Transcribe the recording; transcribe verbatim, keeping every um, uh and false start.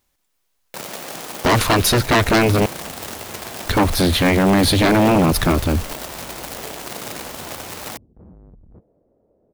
Da Franziska Grenzen kauft sie sich regelmäßig eine Monatskarte.